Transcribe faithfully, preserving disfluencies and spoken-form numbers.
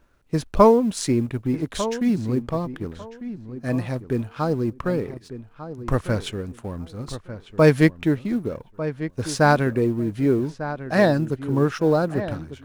His poems seem to be extremely popular and have been highly praised, the professor informs us, by Victor Hugo, the Saturday Review, and the Commercial Advertiser.